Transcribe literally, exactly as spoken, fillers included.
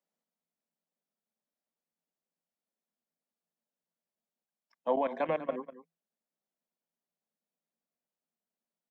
هو الجمل ملوش.